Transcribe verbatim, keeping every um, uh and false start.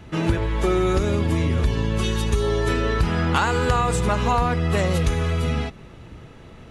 Whippoorwill, I lost my heart there.